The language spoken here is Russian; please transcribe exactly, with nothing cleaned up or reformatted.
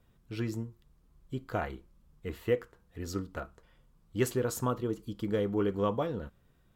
жизнь, икай – эффект, результат. Если рассматривать икигай более глобально,